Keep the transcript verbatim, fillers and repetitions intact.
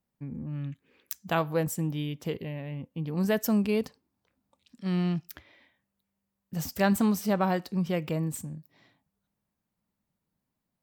da wenn es in die, in die Umsetzung geht. Das Ganze muss sich aber halt irgendwie ergänzen.